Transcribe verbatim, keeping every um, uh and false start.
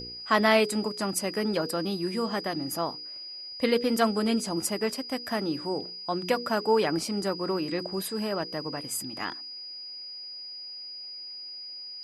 하나의 중국 정책은 여전히 유효하다면서 필리핀 정부는 정책을 채택한 이후 엄격하고 양심적으로 이를 고수해왔다고 말했습니다.